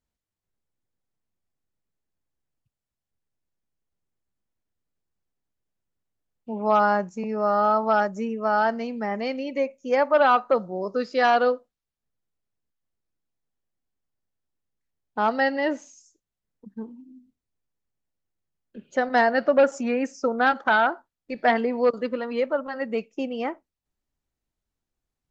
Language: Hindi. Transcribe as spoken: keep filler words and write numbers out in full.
वाह जी वाह, वाह जी वाह। नहीं, मैंने नहीं देखी है, पर आप तो बहुत होशियार हो। हाँ, मैंने स- अच्छा, मैंने तो बस यही सुना था कि पहली बोलती फिल्म ये, पर मैंने देखी नहीं है।